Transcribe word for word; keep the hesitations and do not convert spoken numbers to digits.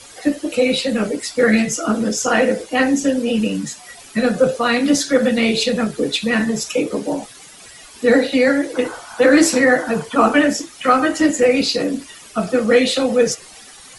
Typification of experience on the side of ends and meanings, and of the fine discrimination of which man is capable. There, here, it, there is here a dramatization of the racial wisdom